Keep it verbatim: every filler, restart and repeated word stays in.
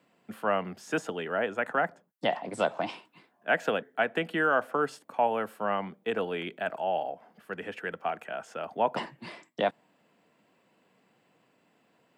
from Sicily, right? Is that correct? Yeah, exactly. Excellent. I think you're our first caller from Italy at all for the history of the podcast. So welcome. Yeah.